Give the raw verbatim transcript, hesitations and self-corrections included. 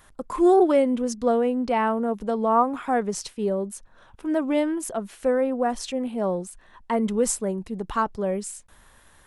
A cool wind was blowing down over the long harvest fields from the rims of furry western hills and whistling through the poplars.